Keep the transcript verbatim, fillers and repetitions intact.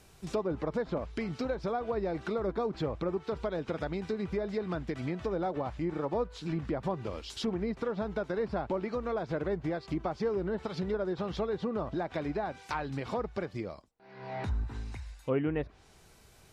Todo el proceso. Pinturas al agua y al cloro caucho, productos para el tratamiento inicial y el mantenimiento del agua y robots limpiafondos. Suministro Santa Teresa, Polígono Las Hervencias y Paseo de Nuestra Señora de Sonsoles uno. La calidad al mejor precio. Hoy lunes